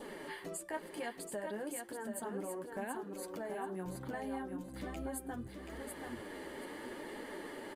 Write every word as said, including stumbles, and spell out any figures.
Z kartki A cztery skręcam rurkę, sklejam ją, sklejam, jestem